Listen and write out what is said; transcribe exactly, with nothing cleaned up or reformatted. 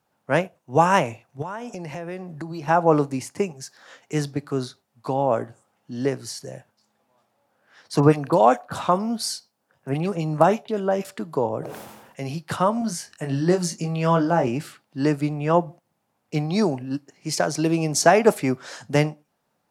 right? Why? Why in heaven do we have all of these things? Is because God lives there. So when God comes, when you invite your life to God, and He comes and lives in your life, live in your, in you, He starts living inside of you, then